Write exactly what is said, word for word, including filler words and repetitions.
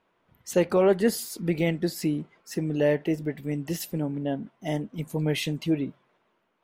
Psychologists began to see similarities between this phenomenon and information theory.